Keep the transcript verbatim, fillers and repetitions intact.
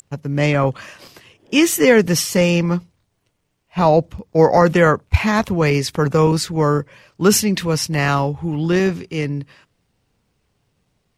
at the Mayo. Is there the same help, or are there pathways for those who are listening to us now who live in